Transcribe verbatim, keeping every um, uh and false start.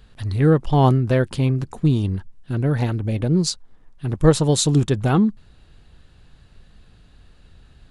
And hereupon there came the queen and her handmaidens, and Percival saluted them,